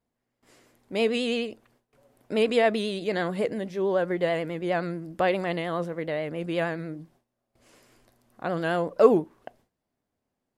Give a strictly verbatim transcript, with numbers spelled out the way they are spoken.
maybe, maybe I'd be, you know, hitting the Juul every day. Maybe I'm biting my nails every day. Maybe I'm, I don't know. Oh,